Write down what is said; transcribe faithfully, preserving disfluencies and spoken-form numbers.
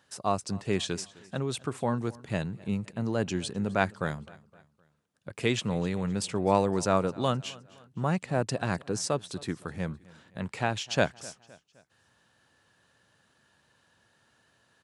ostentatious, and was performed with pen, ink, and ledgers in the background. Occasionally, when Mister Waller was out at lunch, Mike had to act as substitute for him and cash checks.